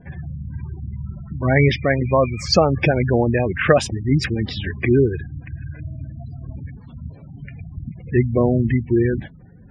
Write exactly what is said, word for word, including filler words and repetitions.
Bringing springs while the sun's kind of going down, but trust me, these winches are good. Big bone, deep ribs.